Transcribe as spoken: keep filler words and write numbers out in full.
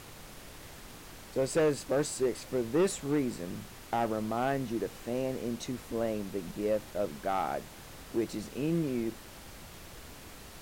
So it says, verse six, "For this reason I remind you to fan into flame the gift of God, which is in you